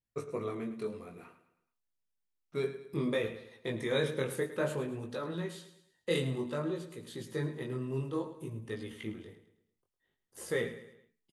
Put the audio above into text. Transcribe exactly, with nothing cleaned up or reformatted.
Pues por la mente humana. Ve, ve, entidades perfectas o inmutables e inmutables que existen en un mundo inteligible. C.